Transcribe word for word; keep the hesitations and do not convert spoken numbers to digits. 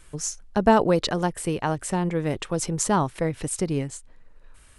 about which Alexei Alexandrovich was himself very fastidious.